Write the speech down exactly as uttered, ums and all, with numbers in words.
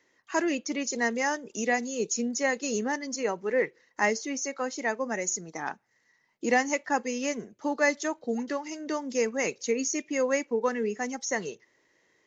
하루 이틀이 지나면 이란이 진지하게 임하는지 여부를 알 수 있을 것이라고 말했습니다. 이란 핵합의인 포괄적 공동행동계획 제이씨피오에이 복원을 위한 협상이